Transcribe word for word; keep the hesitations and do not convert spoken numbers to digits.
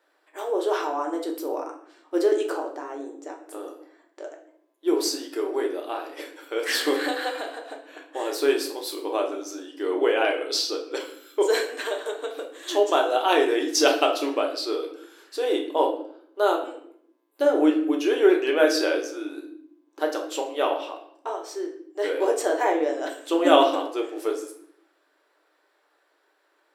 然后我说好啊，那就做啊，我就一口答应这样子。嗯，对。又是一个为了爱而做，哇！所以松鼠的话真的是一个为爱而生的，真的充满了爱的一家出版社。所以哦，那但我我觉得有点明白起来是，他讲中药行。哦，是，对，我扯太远了。中药行这部分是